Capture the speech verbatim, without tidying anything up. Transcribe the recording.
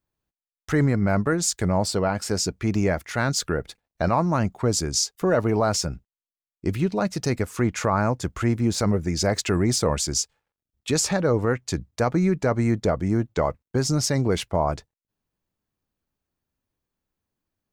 Premium members can also access a P D F transcript and online quizzes for every lesson. If you'd like to take a free trial to preview some of these extra resources, just head over to w w w dot business english pod